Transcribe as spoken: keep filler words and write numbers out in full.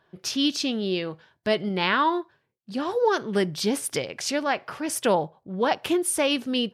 teaching you. But now y'all want logistics. You're like, Crystal, what can save me